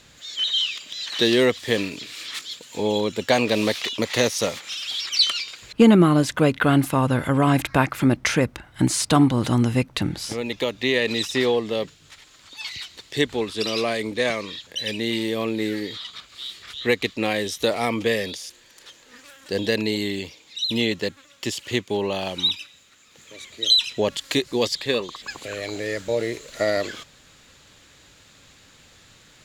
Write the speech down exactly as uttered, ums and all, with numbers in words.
the European or the Gungan Macassar. Yinamala's great-grandfather arrived back from a trip and stumbled on the victims. When he got there and he see all the peoples, you know, lying down, and he only recognized the armbands, and then he knew that these people um, was killed. What ki was killed, and their body. Um,